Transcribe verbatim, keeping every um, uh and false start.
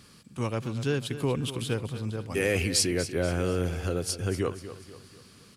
Du har repræsenteret F C K, og nu skulle du til at repræsentere Brøndby. Ja, helt sikkert. Jeg havde, havde, havde gjort